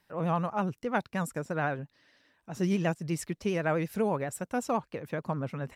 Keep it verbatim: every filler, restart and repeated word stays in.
Och jag har nog alltid varit ganska sådär, alltså gillat att diskutera och ifrågasätta saker. För jag kommer från ett